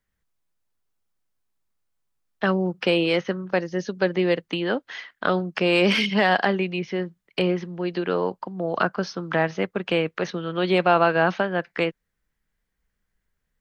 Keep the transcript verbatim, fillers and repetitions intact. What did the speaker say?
Ah, ok, ese me parece súper divertido, aunque a- al inicio es, es muy duro como acostumbrarse porque pues uno no llevaba gafas, a que